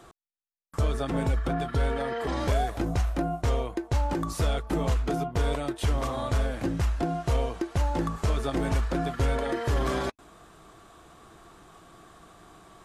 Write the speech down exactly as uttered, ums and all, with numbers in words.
Zamene për të vedën kule Oh, sa ko bez beran qone Oh, oh zamene për të vedën kule